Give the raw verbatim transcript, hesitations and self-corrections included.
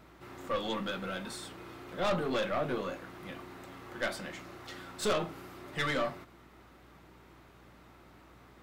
for a little bit, but I just, I'll do it later, I'll do it later, you know, procrastination. So, here we are.